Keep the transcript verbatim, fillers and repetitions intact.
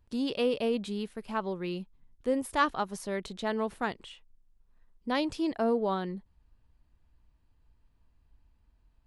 D A A G for cavalry, then staff officer to General French. nineteen oh one.